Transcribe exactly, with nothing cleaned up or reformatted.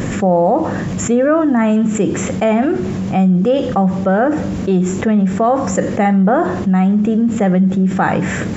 four zero nine six M and date of birth is twenty-fourth September nineteen seventy-five.